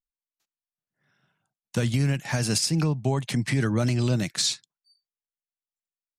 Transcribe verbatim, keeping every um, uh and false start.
The unit has a single board computer running Linux.